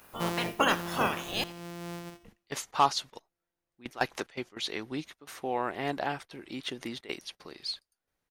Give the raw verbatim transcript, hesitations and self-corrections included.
เป็นเปลือกหอย If possible, we'd like the papers a week before and after each of these dates, please.